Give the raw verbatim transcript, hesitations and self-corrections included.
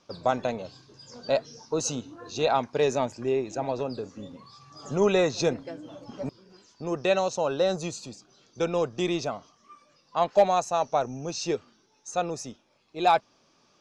Bantangel. Et aussi, j'ai en présence les Amazones de Bibi. Nous les jeunes, nous dénonçons l'injustice de nos dirigeants, en commençant par M. Sanoussi. Il a